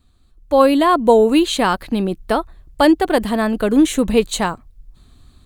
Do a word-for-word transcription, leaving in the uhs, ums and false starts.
पोयला बोवीशाख निमित्त पंतप्रधानांकडून शुभेच्छा.